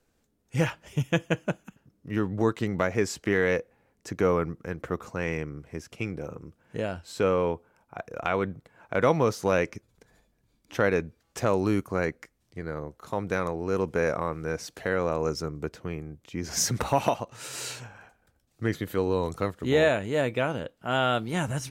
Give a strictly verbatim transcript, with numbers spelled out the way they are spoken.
Yeah. You're working by his spirit to go and, and proclaim his kingdom. Yeah. So I, I would I would almost like try to tell Luke, like, you know, calm down a little bit on this parallelism between Jesus and Paul. Makes me feel a little uncomfortable. Yeah, yeah, I got it. Um, yeah, that's